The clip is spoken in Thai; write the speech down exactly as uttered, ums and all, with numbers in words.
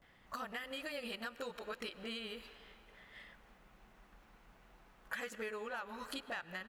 ก่อนหน้านี้ก็ยังเห็นน้ำตู่ปกติดีใครจะไปรู้ล่ะว่าเขาคิดแบบนั้น